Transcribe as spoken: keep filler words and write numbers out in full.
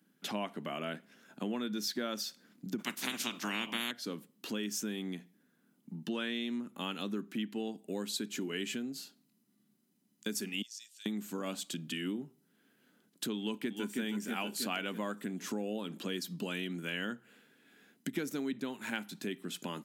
talk about. I, I want to discuss the potential drawbacks of placing blame on other people or situations. It's an easy thing for us to do, to look at look the things at the, outside the, the, of our control and place blame there, because then we don't have to take responsibility.